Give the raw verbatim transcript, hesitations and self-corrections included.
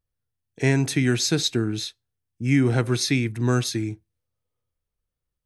and to your sisters you have received mercy.